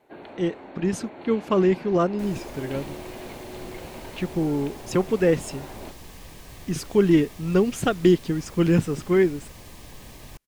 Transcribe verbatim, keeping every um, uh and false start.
É por isso que eu falei aquilo lá no início, tá ligado? Tipo, se eu pudesse escolher não saber que eu escolhi essas coisas,